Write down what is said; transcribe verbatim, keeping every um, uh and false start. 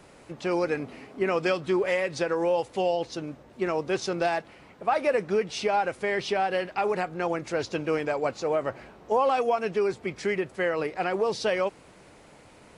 to it, and you know they'll do ads that are all false and you know this and that. If I get a good shot, a fair shot at it, I would have no interest in doing that whatsoever. All I want to do is be treated fairly, and I will say.